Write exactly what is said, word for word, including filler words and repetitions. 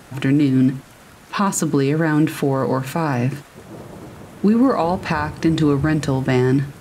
afternoon, possibly around four or five. We were all packed into a rental van,